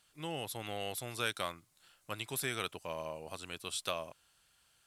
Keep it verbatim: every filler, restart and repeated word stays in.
のその存在感、まあ、ニコ・セーガルとかをはじめとした